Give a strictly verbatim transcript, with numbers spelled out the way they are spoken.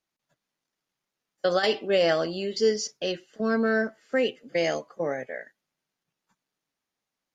The light rail uses a former freight rail corridor.